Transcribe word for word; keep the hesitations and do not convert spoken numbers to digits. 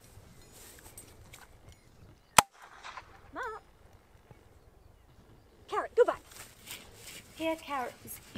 Mark. Carrot, go back. Here, Carrot.